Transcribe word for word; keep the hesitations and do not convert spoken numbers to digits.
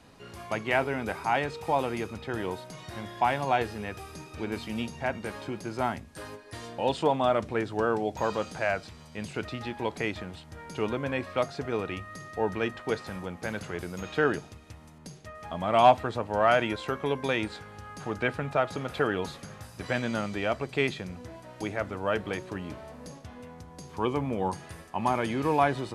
by gathering the highest quality of materials and finalizing it with its unique patented tooth design. Also, Amada placed wearable carbide pads in strategic locations to eliminate flexibility or blade twisting when penetrating the material. Amada offers a variety of circular blades for different types of materials. Depending on the application, we have the right blade for you. Furthermore, Amada utilizes